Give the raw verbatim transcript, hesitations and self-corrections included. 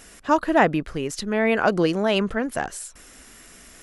How could I be pleased to marry an ugly, lame princess?